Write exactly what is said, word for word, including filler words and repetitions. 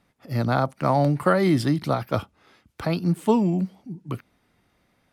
and I've gone crazy like a painting fool